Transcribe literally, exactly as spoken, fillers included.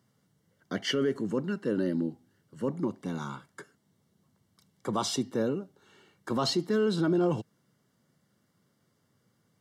A člověku vodnatelnému vodnotelák. Kvasitel. Kvasitel znamenal